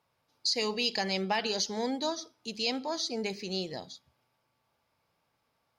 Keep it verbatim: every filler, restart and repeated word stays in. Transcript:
Se ubican en varios mundos y tiempos indefinidos.